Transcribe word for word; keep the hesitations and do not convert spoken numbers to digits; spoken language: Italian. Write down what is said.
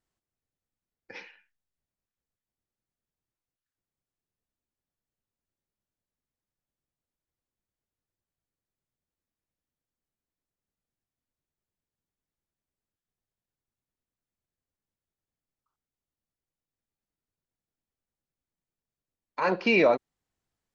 Anch'io,